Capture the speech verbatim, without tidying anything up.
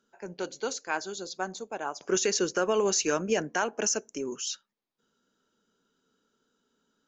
que en tots dos casos es van superar els processos d'avaluació ambiental preceptius.